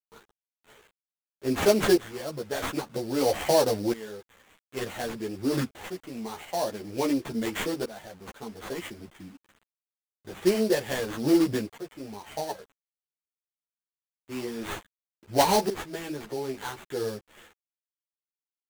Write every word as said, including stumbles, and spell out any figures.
In some sense, yeah, but that's not the real heart of where it has been really pricking my heart and wanting to make sure that I have this conversation with you. The thing that has really been pricking my heart is while this man is going after